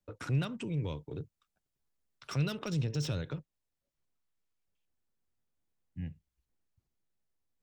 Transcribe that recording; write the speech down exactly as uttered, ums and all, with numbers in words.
강남 쪽인 것 같거든. 강남까진 괜찮지 않을까? 음.